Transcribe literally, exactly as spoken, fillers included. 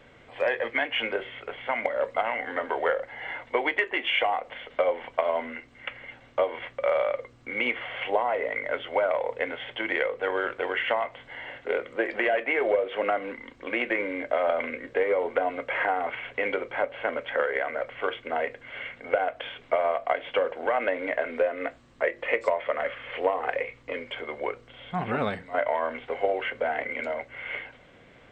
So I, I've mentioned this somewhere. I don't remember where, but we did these shots of um, of uh, me flying as well in a studio. There were there were shots. Uh, the the idea was when I'm leading um, Dale down the path into the pet cemetery on that first night, that uh, I start running and then I take off and I fly into the woods. Oh, really? My arms, the whole shebang, you know.